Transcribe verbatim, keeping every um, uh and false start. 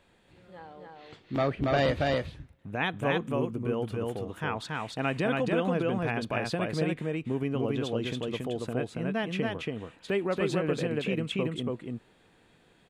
No. Motion passed. That vote, that vote moved the bill to the full House. House. An identical, An identical bill has bill been passed by a Senate committee, committee moving the moving legislation, legislation to the full Senate, Senate in, that, in chamber. that chamber. State Representative, State Representative Cheatham, Cheatham spoke in